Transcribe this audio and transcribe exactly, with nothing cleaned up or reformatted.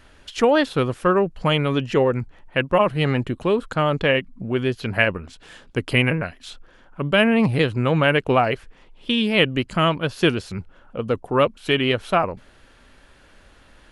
His choice of the fertile plain of the Jordan had brought him into close contact with its inhabitants, the Canaanites. Abandoning his nomadic life, he had become a citizen of the corrupt city of Sodom.